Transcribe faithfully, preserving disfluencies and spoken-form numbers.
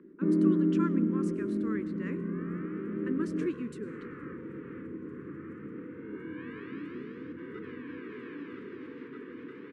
I was told a charming Moscow story today, and must treat you to it.